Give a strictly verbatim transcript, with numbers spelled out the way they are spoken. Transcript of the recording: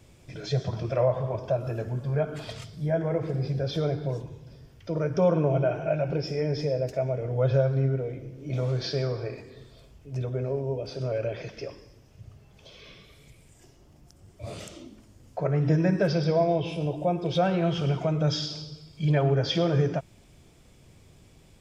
Gracias por tu trabajo constante en la cultura. Y Álvaro, felicitaciones por tu retorno a la, a la presidencia de la Cámara Uruguaya del Libro y, y los deseos de, de lo que no dudo va a ser una gran gestión. Con la intendenta ya llevamos unos cuantos años, unas cuantas inauguraciones de esta